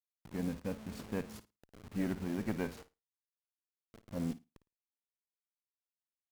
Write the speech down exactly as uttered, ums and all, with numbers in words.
Goodness, that just fits beautifully. Look at this. Um,